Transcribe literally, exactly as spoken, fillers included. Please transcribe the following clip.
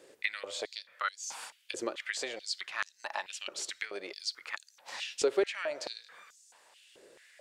in order to get both as much precision as we can and as much stability as we can. So if we're trying to